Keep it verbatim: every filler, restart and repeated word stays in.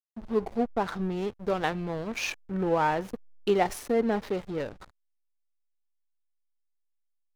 regroupe armées dans la Manche, l'Oise et la Seine inférieure.